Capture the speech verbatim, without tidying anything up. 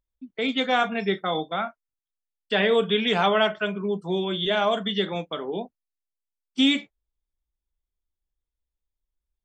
कई जगह आपने देखा होगा, चाहे वो दिल्ली हावड़ा ट्रंक रूट हो या और भी जगहों पर हो, कि